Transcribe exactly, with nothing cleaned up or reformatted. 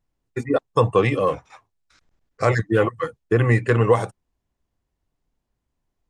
دي احسن طريقه تعلم بيها لغه، ترمي ترمي الواحد.